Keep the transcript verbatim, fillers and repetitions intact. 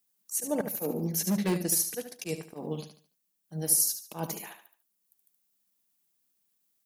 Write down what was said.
Similar folds include the split gatefold and the spadia.